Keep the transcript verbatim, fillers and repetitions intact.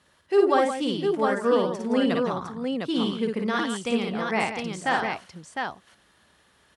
Who was he for a girl to lean upon, he who could not stand erect himself?